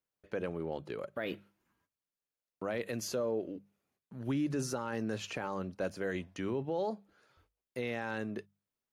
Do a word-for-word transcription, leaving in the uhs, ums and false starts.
it and we won't do it. Right. Right. And so we designed this challenge that's very doable, and